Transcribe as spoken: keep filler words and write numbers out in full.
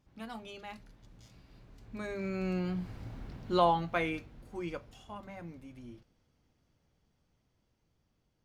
งั้นเอางี้ไหมมึงลองไปคุยกับพ่อแม่มึงดีๆ